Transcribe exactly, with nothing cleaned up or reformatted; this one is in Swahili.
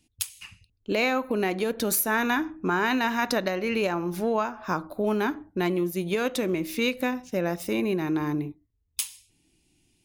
Leo kuna joto sana, maana hata dalili ya mvua hakuna na nyuzi joto imefika thelathini na nane.